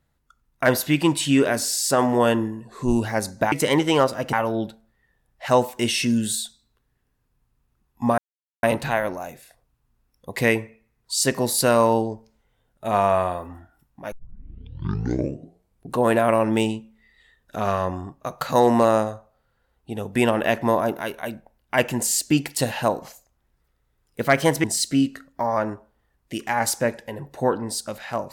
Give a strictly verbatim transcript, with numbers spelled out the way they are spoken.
I'm speaking to you as someone who has back to anything else I battled health issues my, my entire life. Okay? Sickle cell, um, my going out on me, um, a coma, you know, being on ECMO. I, I, I, I can speak to health. If I can't speak on the aspect and importance of health,